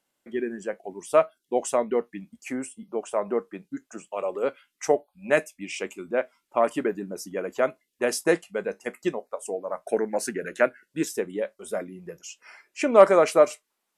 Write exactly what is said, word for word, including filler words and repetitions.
gelinecek olursa doksan dört bin iki yüz doksan dört bin üç yüz aralığı çok net bir şekilde takip edilmesi gereken, destek ve de tepki noktası olarak korunması gereken bir seviye özelliğindedir. Şimdi arkadaşlar,